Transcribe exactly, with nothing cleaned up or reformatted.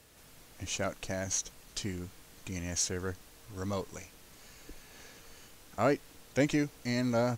and shoutcast to D N S server remotely. Alright, thank you, and uh,